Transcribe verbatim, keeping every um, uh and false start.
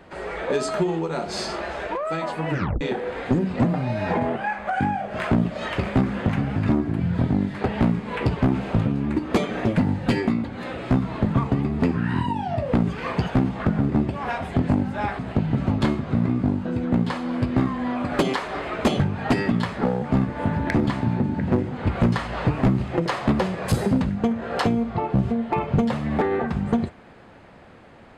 is cool with us. Thanks for being here.